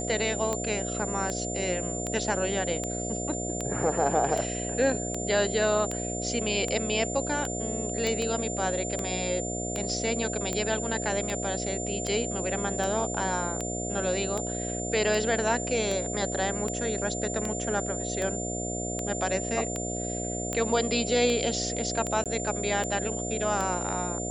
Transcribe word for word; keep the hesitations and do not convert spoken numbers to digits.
alter ego que jamás eh, desarrollaré. yo, yo, si mi, en mi época mmm, le digo a mi padre que me enseño, que me lleve a alguna academia para ser D J, me hubieran mandado a... no lo digo, pero es verdad que me atrae mucho y respeto mucho la profesión. Me parece que un buen D J es, es capaz de cambiar, darle un giro a, a